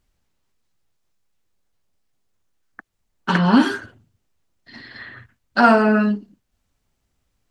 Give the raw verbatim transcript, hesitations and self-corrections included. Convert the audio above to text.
啊，呃，